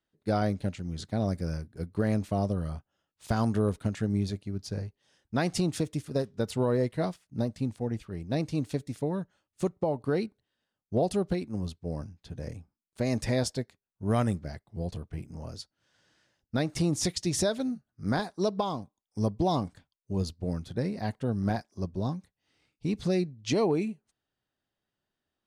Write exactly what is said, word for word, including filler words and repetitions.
guy in country music, kind of like a, a grandfather, a founder of country music, you would say. nineteen fifty-four, that, that's Roy Acuff. nineteen forty-three. nineteen fifty-four, football great, Walter Payton was born today. Fantastic running back, Walter Payton was. nineteen sixty-seven, Matt LeBlanc, LeBlanc was born today. Actor Matt LeBlanc. He played Joey